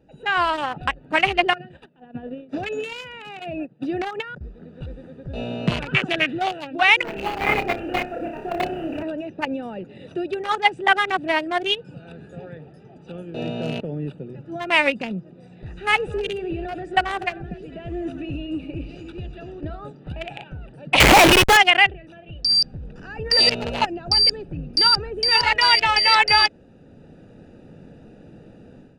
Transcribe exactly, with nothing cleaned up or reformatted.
No. ¿Cuál es el eslogan? A la Madrid. Muy bien. ¿Y una una? ¿Qué es el eslogan? Bueno, en español. Do you know the slogan of Real Madrid? Uh, sorry. Sorry, too American. Hi, sweetie. Do you know the slogan of Real Madrid? She doesn't speak English. ¿No? El grito de guerra del Real Madrid. Ay, no lo sé, perdón. Aguante Messi. No, Messi. No, no, no, no, no.